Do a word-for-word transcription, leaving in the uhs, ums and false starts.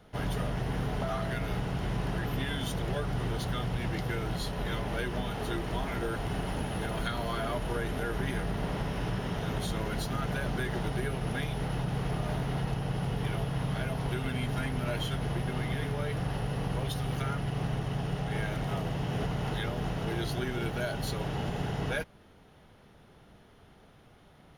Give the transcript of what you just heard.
my truck. I'm going to refuse to work for this company because, you know, they want to monitor, you know, how I operate their vehicle. You know, so it's not that big of a deal to me. Uh, you know, I don't do anything that I shouldn't be doing anyway, most of the time. And, um, you know, we just leave it at that. So that